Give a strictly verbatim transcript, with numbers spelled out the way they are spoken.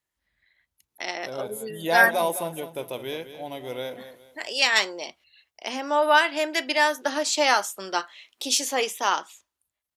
Eee, o Evet, yer yüzden de alsan gökte tabii, ona göre Ha, yani. Hem o var hem de biraz daha şey aslında, kişi sayısı az.